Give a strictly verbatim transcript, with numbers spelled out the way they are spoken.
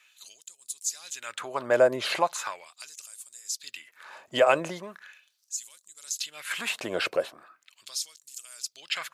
Grote und Sozialsenatorin Melanie Schlotzhauer, alle drei von der S P D. Ihr Anliegen? Sie wollten über das Thema Flüchtlinge sprechen. Und was wollten die drei als Botschaft